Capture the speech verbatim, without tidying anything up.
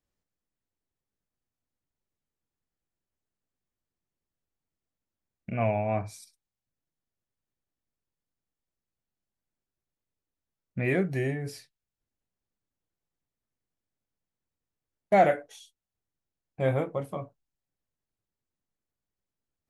Nossa, meu Deus. Cara, aham, pode falar.